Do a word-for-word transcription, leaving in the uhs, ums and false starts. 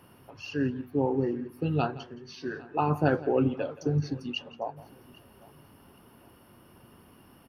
是一座位于芬兰城市拉塞伯里的中世纪城堡。